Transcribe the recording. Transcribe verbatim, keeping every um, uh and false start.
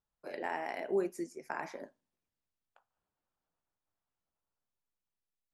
来为自己发声。